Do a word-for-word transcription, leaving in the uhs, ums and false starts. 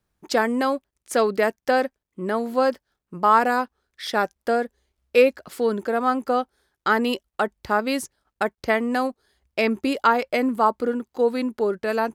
च्याण्णव चवद्यात्तर णव्वद बारा शात्तर एक फोन क्रमांक आनी अठ्ठावीस अठ्ठ्याण्णव एमपीआयएन वापरून कोविन पोर्टलांत